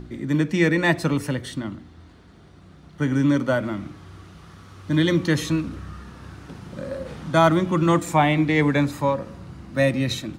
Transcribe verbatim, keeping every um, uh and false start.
ഇതിൻ്റെ theory natural സെലക്ഷനാണ്, പ്രകൃതി നിർദ്ധാരണമാണ്. ഇതിൻ്റെ limitation, Darwin could not find evidence four variation.